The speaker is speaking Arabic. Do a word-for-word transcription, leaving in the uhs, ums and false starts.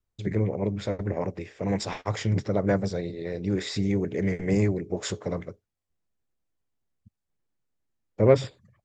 بيجيلهم امراض بسبب الحوارات دي. فانا ما انصحكش ان انت تلعب لعبه زي اليو اف سي والام ام اي والبوكس والكلام ده. فبس.